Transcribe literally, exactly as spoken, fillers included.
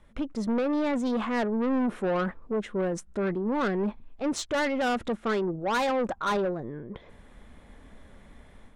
picked as many as he had room for, which was thirty-one, and started off to find Wild Island.